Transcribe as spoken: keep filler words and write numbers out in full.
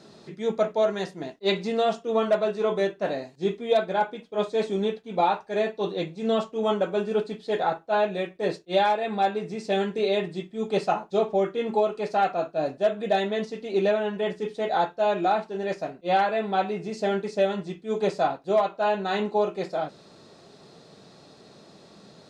GPU performance में Exynos twenty one hundred बेहतर है। जीपीयू या ग्राफिक्स प्रोसेस यूनिट की बात करें तो Exynos twenty one hundred chipset आता है latest A R M Mali ji seventy eight GPU के साथ, जो फोर्टीन कोर के साथ आता है, जबकि डायमेंसिटी इलेवन हंड्रेड चिपसेट आता है last generation A R M Mali ji seventy seven GPU के साथ, जो आता है नाइन कोर के साथ।